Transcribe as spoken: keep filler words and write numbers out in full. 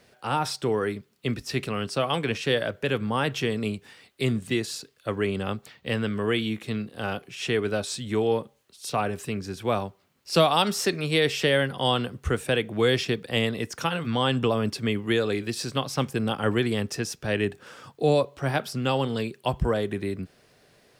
our story in particular. And so I'm going to share a bit of my journey in this arena. And then Marie, you can uh, share with us your side of things as well. So I'm sitting here sharing on prophetic worship, and it's kind of mind-blowing to me, really. This is not something that I really anticipated or perhaps knowingly operated in.